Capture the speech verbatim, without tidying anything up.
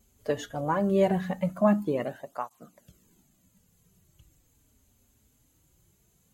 tusken langhierrige en koarthierrige katten.